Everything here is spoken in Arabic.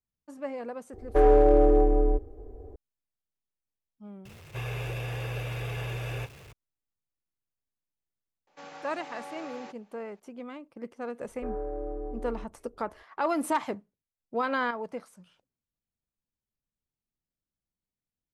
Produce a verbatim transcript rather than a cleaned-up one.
بالمناسبة هي لبست لبس إمم. اقترح أسامي يمكن ت تيجي معاك، ليك تلات أسامي، أنت اللي حطيت القاعدة، أو انسحب وأنا وتخسر.